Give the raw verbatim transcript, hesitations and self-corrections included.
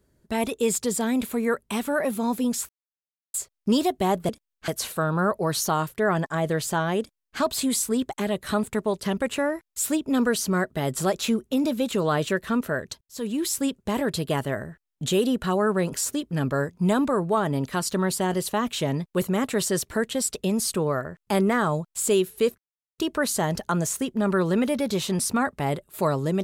bed is designed for your ever-evolving sleep. Need a bed that's firmer or softer on either side? Helps you sleep at a comfortable temperature? Sleep Number Smart Beds let you individualize your comfort, so you sleep better together. J D Power ranks Sleep Number number one in customer satisfaction with mattresses purchased in-store. And now, save fifty percent on the Sleep Number Limited Edition Smart Bed for a limited